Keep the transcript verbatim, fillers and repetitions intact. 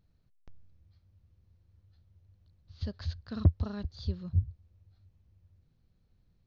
секс корпоративы